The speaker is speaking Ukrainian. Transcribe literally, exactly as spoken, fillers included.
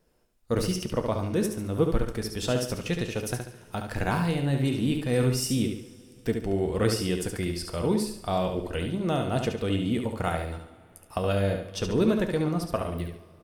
Російські пропагандисти на випередки спішать строчити, що це «окраїна Великої Русі». Типу, Росія – це Київська Русь, а Україна – начебто її окраїна. Але чи були ми такими насправді?